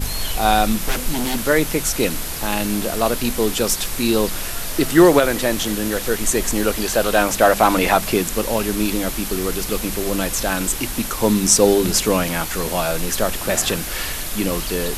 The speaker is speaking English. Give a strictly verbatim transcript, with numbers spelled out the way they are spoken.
Um, but you need very thick skin, and a lot of people just feel, if you're well-intentioned and you're thirty-six and you're looking to settle down, start a family, have kids, but all you're meeting are people who are just looking for one-night stands, it becomes soul-destroying after a while, and you start to question, you know, the,